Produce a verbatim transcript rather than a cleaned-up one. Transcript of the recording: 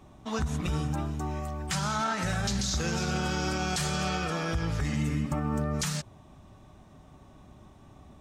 With me, I am serving.